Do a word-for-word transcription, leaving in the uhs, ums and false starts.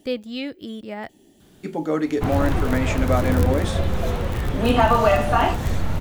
Did you eat yet? People go to get more information about InnerVoice. We have a website.